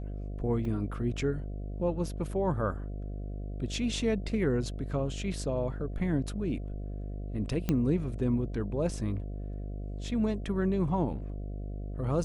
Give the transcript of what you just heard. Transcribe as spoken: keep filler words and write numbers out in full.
Poor young creature, what was before her? But she shed tears because she saw her parents weep, and taking leave of them with their blessing, she went to her new home. Her husband